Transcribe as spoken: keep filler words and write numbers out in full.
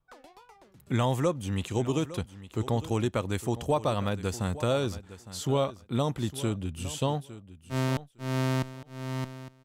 L'enveloppe du micro brut peut contrôler par défaut trois paramètres de synthèse, soit l'amplitude du son,